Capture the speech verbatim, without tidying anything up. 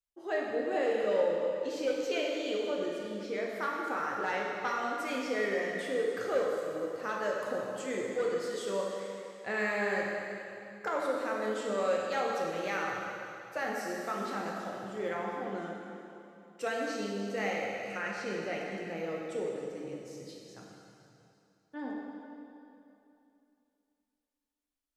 会不会有一些建议或者是一些方法来帮这些人去克服他的恐惧，或者是说，呃，告诉他们说要怎么样暂时放下的恐惧，然后呢，专心在他现在应该要做的这件事情上。嗯。